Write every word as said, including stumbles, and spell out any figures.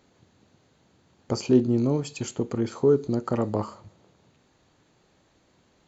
последние новости что происходит на карабах